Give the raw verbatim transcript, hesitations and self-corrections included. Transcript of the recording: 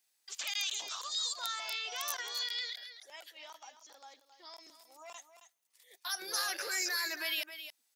Just kidding! Oh my god! Exactly, I'm about to like come right. I'm not recording on the video.